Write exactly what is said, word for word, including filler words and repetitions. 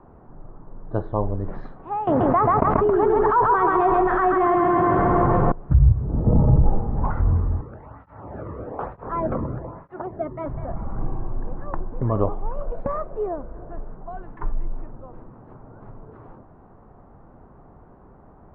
Das war wohl nix. Hey, das, das Sie können auch mal helfen, Alter. Alter, du bist der Beste. Immer doch. Hey, ich schaff dir.